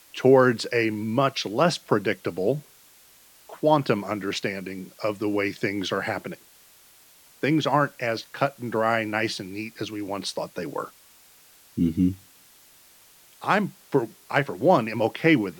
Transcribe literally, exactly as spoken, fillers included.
towards a much less predictable quantum understanding of the way things are happening. Things aren't as cut and dry, nice and neat as we once thought they were. Mm-hmm. I'm for I for one am okay with